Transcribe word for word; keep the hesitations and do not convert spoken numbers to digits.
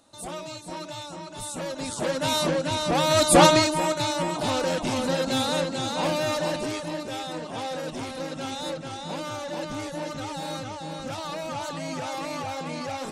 با تو میمونم آره دیوونم آره دیوونم آره دیوونم آره دیوونم یا علی یا علی یا